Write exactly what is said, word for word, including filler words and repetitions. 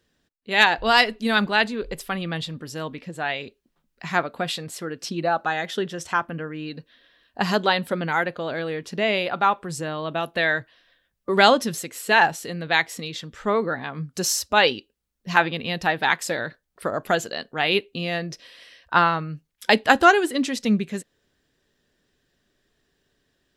Yeah. Well, I, you know, I'm glad you, it's funny you mentioned Brazil because I have a question sort of teed up. I actually just happened to read a headline from an article earlier today about Brazil, about their relative success in the vaccination program, despite having an anti-vaxxer for our president, right? And um, I, I thought it was interesting because